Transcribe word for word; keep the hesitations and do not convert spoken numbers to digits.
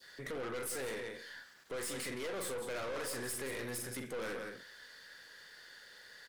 que volverse pues ingenieros o operadores en este en este tipo de